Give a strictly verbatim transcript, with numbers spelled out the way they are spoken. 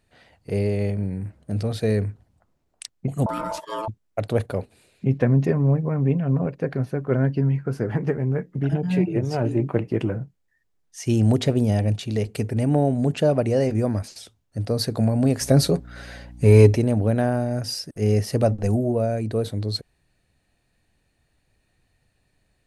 Em, entonces, Y, uno puede conseguir harto pescado. y también tiene muy buen vino, ¿no? Ahorita que me estoy acordando, aquí en México se vende, vende vino Ah, chileno así en sí. cualquier lado. Sí, mucha viña acá en Chile. Es que tenemos mucha variedad de biomas. Entonces, como es muy extenso, eh, tiene buenas eh, cepas de uva y todo eso. Entonces,